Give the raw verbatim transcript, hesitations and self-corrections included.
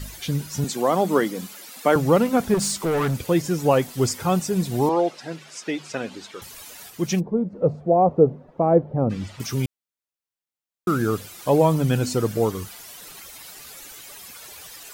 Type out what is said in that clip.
since Ronald Reagan by running up his score in places like Wisconsin's rural tenth State Senate District, which includes a swath of five counties between the interior along the Minnesota border.